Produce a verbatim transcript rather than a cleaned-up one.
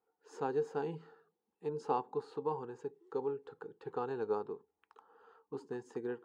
साजिद साईं, इन सांप को सुबह होने से कबल ठिकाने लगा दो। उसने सिगरेट